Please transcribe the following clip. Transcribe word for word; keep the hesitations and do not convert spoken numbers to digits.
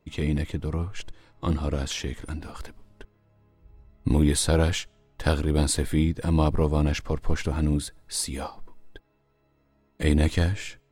که عینک درشت آنها را از شکل انداخته بود. موی سرش تقریبا سفید اما ابروانش پرپشت و هنوز سیاه بود. عینکش